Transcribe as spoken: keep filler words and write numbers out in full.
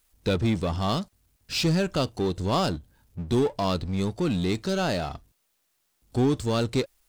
तभी वहां शहर का कोतवाल दो आदमियों को लेकर आया। कोतवाल के